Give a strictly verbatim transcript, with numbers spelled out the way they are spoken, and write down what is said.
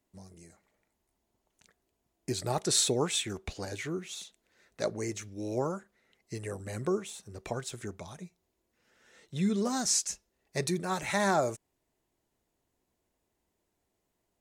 among you? Is not the source your pleasures that wage war in your members, in the parts of your body? You lust and do not have,